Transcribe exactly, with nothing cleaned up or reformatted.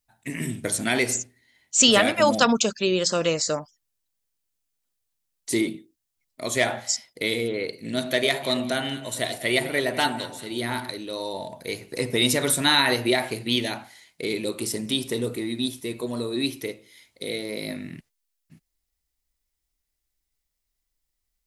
personales. O Sí, a mí sea, me gusta como, mucho escribir sobre eso. sí. O sea, eh, no estarías contando, o sea, estarías relatando, sería lo, es- experiencias personales, viajes, vida, eh, lo que sentiste, lo que viviste, cómo lo viviste. Eh,